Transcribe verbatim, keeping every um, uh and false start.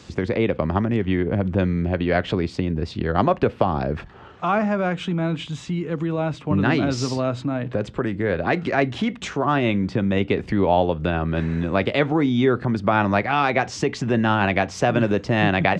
There's eight of them. How many of you have them have you actually seen this year? I'm up to five. I have actually managed to see every last one of nice. them as of last night. That's pretty good. I, I keep trying to make it through all of them, and like every year comes by and I'm like, oh, I got six of the nine, I got seven of the ten, I got